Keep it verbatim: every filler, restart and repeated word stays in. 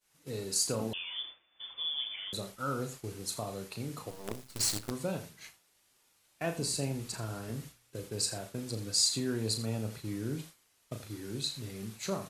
is still on Earth with his father King Cold to seek revenge. At the same time that this happens, a mysterious man appears, appears named Trump.